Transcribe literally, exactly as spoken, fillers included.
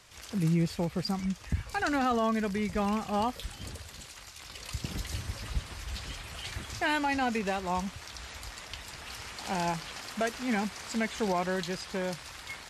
It'll be useful for something. I don't know how long it'll be gone off. Yeah, it might not be that long. Uh, but, you know, some extra water just to